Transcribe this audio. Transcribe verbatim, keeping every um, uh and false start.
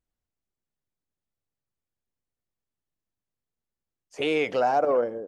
Sí, claro, güey.